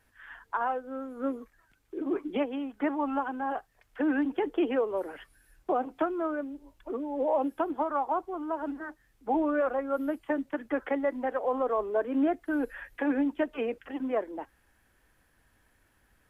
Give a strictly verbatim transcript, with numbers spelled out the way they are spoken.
Az jehide bollağına tüğünce kihi olur. Ondan ondan horağa bollağına bu rayonun sentrga kelenler olur onlar. Ne tüğünce kihi primerine.